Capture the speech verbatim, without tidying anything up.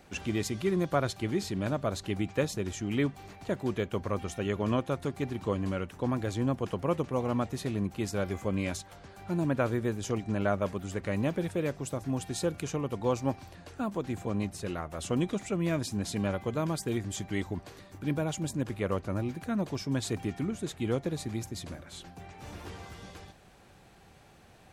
Κυρίες και κύριοι, είναι Παρασκευή σήμερα, Παρασκευή τέσσερις Ιουλίου, και ακούτε το πρώτο στα γεγονότα, το κεντρικό ενημερωτικό μαγκαζίνο από το πρώτο πρόγραμμα της ελληνικής ραδιοφωνίας. Αναμεταδίδεται σε όλη την Ελλάδα από τους δεκαεννιά περιφερειακούς σταθμούς της ΕΡΤ και σε όλο τον κόσμο από τη Φωνή της Ελλάδας. Ο Νίκος Ψωμιάδης είναι σήμερα κοντά μας στη ρύθμιση του ήχου. Πριν περάσουμε στην επικαιρότητα αναλυτικά, να ακούσουμε σε τίτλους τις κυριότερες ειδήσεις της ημέρας.